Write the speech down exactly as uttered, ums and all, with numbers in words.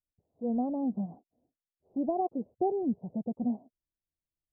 すまないが、しばらく一人にさせてくれ。